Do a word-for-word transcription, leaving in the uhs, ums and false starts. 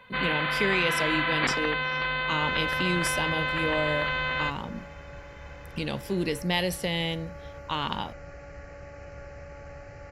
you know, I'm curious, are you going to um, infuse some of your, um, you know, food as medicine? Uh,